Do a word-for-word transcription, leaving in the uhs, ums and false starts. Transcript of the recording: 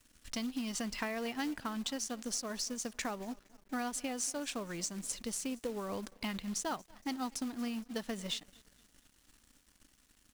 Often he is entirely unconscious of the sources of trouble, or else he has social reasons to deceive the world and himself, and ultimately the physician.